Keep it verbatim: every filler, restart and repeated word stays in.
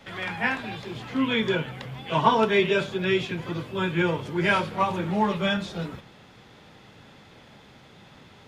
Manhattan is truly the, the holiday destination for the Flint Hills. We have probably more events than